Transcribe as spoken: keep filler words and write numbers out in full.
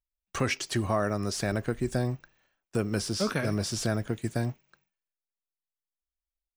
pushed too hard on the Santa cookie thing, the Missus Okay. the Missus Santa cookie thing.